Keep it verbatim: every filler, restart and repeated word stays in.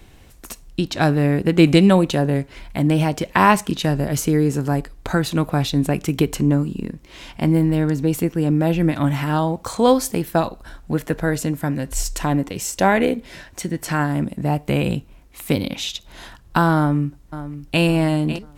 each other, that they didn't know each other, and they had to ask each other a series of like personal questions, like to get to know you. And then there was basically a measurement on how close they felt with the person from the time that they started to the time that they finished. Um, um and